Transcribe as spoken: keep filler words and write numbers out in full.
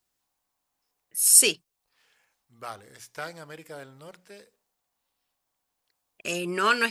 Sí. Vale, ¿está en América del Norte? Eh, no, no